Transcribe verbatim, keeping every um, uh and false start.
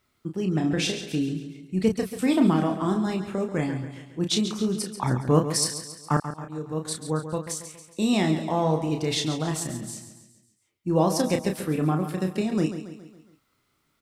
monthly membership fee, you get the Freedom Model online program, which includes our books, our audiobooks, workbooks, and all the additional lessons. You also get the Freedom Model for the family